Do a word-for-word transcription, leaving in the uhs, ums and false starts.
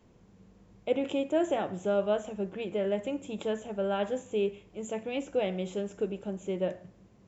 educators and observers have agreed that letting teachers have a larger say in secondary school admissions could be considered